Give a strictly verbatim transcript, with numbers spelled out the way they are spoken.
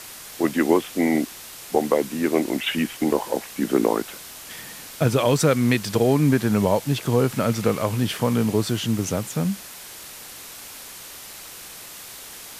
und die Russen bombardieren und schießen noch auf diese Leute. Also außer mit Drohnen wird ihnen überhaupt nicht geholfen, also dann auch nicht von den russischen Besatzern?